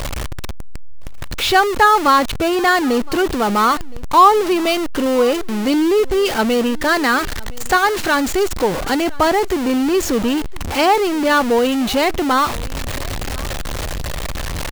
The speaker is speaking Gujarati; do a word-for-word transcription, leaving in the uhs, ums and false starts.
ક્ષમતા વાજપેયીના નેતૃત્વમાં ઓલ વિમેન ક્રૂએ દિલ્હીથી અમેરિકાના સાન ફ્રાન્સિસ્કો અને પરત દિલ્હી સુધી એર ઇન્ડિયા બોઇંગ જેટમાં